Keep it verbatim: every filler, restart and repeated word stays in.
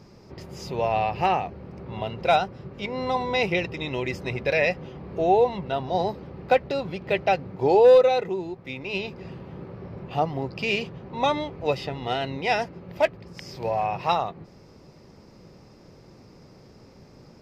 ಸ್ವಾಹ ಮಂತ್ರ ಇನ್ನೊಮ್ಮೆ ಹೇಳ್ತೀನಿ ನೋಡಿ ಸ್ನೇಹಿತರೆ. ಓಂ ನಮೋ ಕಟು ವಿಕಟ ಘೋರ ರೂಪಿಣಿ ಹಮುಖಿ ಮಂ ವಶಮಾನ್ಯ ಫಟ್ ಸ್ವಾಹ.